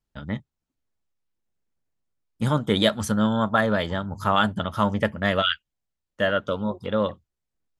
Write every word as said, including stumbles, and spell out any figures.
よね。日本って、いや、もうそのままバイバイじゃん。もう顔、あんたの顔見たくないわ。ってだと思うけど、